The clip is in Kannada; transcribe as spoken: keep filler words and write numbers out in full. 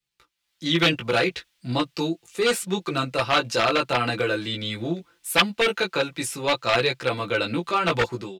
ಈವೆಂಟ್ ಬ್ರೈಟ್ ಮತ್ತು ಫೇಸ್ಬುಕ್ ನಂತಹ ಜಾಲತಾಣಗಳಲ್ಲಿ ನೀವು ಸಂಪರ್ಕ ಕಲ್ಪಿಸುವ ಕಾರ್ಯಕ್ರಮಗಳನ್ನು ಕಾಣಬಹುದು.